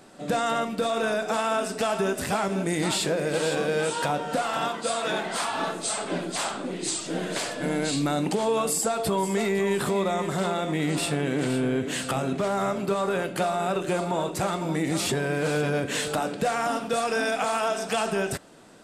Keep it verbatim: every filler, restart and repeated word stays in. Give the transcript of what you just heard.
دم داره از قدت خم میشه، قدم داره از قدت خم میشه، من قصتو میخورم همیشه، قلبم داره غرق ماتم میشه، قدم داره از قدت